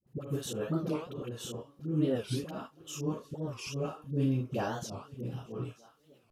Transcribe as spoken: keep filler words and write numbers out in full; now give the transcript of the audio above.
Professore contatto presso l'Università Suor Ursula Benincasa di Napoli.